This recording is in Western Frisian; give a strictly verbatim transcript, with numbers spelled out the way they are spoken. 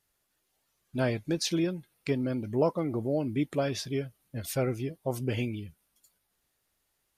Nei it mitseljen kin men de blokken gewoan bypleisterje en ferfje of behingje.